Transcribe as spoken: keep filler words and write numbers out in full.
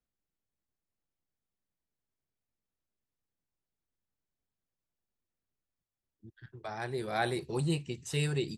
Vale, vale. Oye, qué chévere. ¿Y